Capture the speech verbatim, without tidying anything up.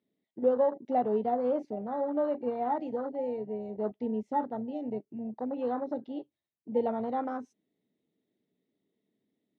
Luego, claro, irá de eso, ¿no? Uno, de crear y dos, de, de, de optimizar también, de mm, cómo llegamos aquí de la manera más